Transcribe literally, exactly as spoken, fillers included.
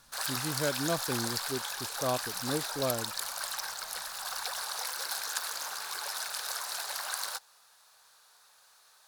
and he had nothing with which to stop it, no flag.